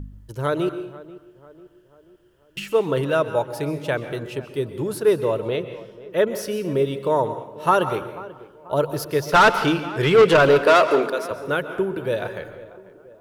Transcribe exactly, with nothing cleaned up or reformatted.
राजधानी विश्व महिला बॉक्सिंग चैंपियनशिप के दूसरे दौर में एमसी मेरी कॉम हार गई और इसके साथ ही रियो जाने का उनका सपना टूट गया है।